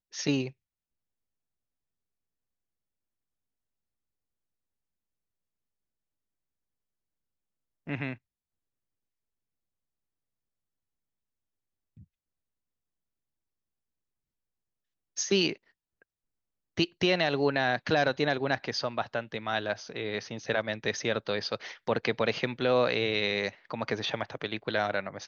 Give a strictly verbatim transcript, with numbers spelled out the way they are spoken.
Sí, ujú, sí, ti- tiene algunas, claro, tiene algunas que son bastante malas, eh, sinceramente es cierto eso, porque por ejemplo, eh, ¿cómo es que se llama esta película? Ahora no me